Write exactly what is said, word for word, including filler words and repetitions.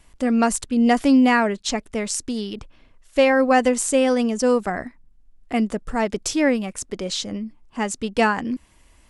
There must be nothing now to check their speed. Fair weather sailing is over, and the privateering expedition has begun.